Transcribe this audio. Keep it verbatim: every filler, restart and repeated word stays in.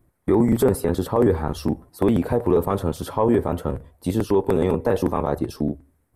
由于正弦是超越函数，所以开普勒方程是超越方程，即是说不能用代数方法解出。